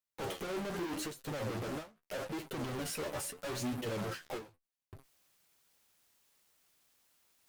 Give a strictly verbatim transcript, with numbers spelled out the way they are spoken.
Odpoledne budu cestovat do Brna, tak bych to donesl asi až zítra do školy.